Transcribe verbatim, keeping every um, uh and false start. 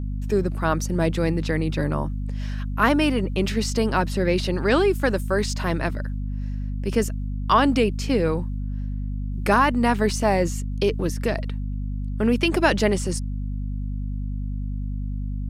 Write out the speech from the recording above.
through the prompts in my Join the Journey journal, I made an interesting observation, really for the first time ever. Because on day two, God never says it was good. When we think about Genesis,